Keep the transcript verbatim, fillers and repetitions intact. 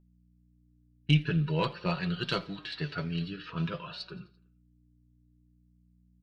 Ypenburg war ein Rittergut der Familie von der Osten.